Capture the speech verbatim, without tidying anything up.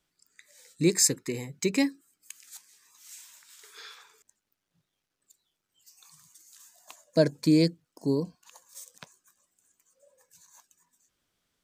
लिख सकते हैं। ठीक है, प्रत्येक को